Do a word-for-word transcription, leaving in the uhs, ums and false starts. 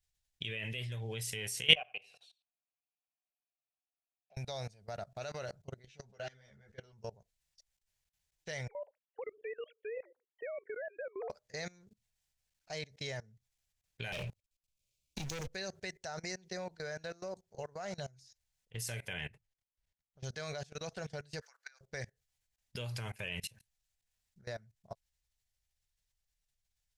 y vendés los U S D C a pesos. Entonces, para, para, para, porque yo por ahí me, me pierdo un poco. Tengo en AirTM. Claro. Y por P dos P también tengo que venderlo por Binance. Exactamente. O sea, tengo que hacer dos transferencias por P dos P. Dos transferencias. Bien.